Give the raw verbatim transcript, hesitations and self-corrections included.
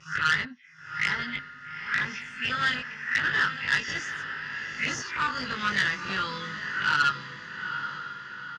time, and I feel like, I don't know, I just, this is probably the one that I feel, um,